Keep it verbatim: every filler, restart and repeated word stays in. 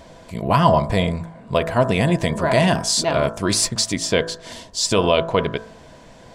Wow, I'm paying like hardly anything for right. gas. No. Uh, three sixty-six, still uh, quite a bit